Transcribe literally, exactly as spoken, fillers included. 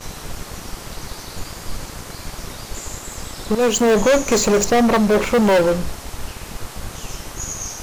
Лыжные гонки с Александром Большуновым.